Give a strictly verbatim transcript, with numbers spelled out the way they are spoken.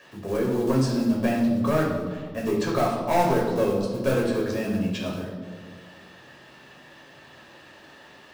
The boy were once in an abandoned garden, and they took off all their clothes, the better to examine each other.